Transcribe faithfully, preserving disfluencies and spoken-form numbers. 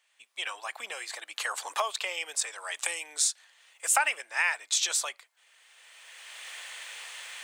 you know, like we know he's going to be careful in post-game and say the right things. It's not even that. It's just like,